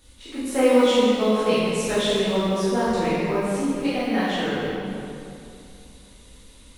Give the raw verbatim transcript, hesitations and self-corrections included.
She could say what she people think, especially almost flattering, both simply and naturally.